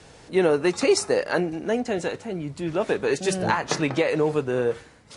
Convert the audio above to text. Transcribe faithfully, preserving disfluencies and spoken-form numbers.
You know, they taste it, and nine times out of ten you do love it, but it's just mm. actually getting over the